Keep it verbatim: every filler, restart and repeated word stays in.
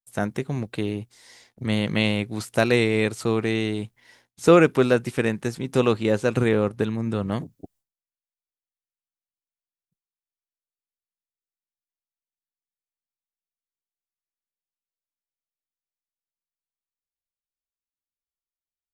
bastante, como que me, me gusta leer sobre, sobre pues las diferentes mitologías alrededor del mundo, ¿no?